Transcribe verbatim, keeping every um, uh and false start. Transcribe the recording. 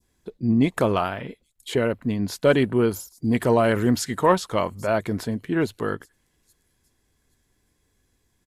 Nikolai Cherepnin studied with Nikolai Rimsky-Korsakov back in Saint Petersburg.